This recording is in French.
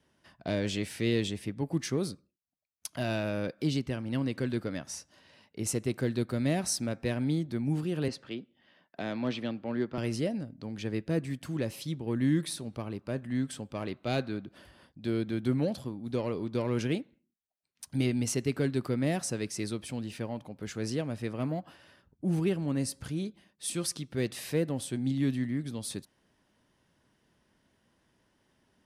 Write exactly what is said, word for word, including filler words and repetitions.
Euh, j'ai fait, j'ai fait beaucoup de choses euh, et j'ai terminé en école de commerce. Et cette école de commerce m'a permis de m'ouvrir l'esprit. Euh, moi, je viens de banlieue parisienne, donc j'avais pas du tout la fibre luxe. On parlait pas de luxe, on parlait pas de de de, de, de montres ou, d'horlo- ou d'horlogerie. Mais mais cette école de commerce, avec ses options différentes qu'on peut choisir, m'a fait vraiment ouvrir mon esprit sur ce qui peut être fait dans ce milieu du luxe, dans ce